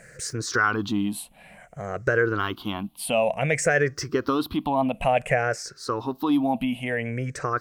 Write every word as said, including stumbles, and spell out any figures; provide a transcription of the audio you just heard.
and strategies uh, better than I can. So I'm excited to get those people on the podcast. So hopefully you won't be hearing me talk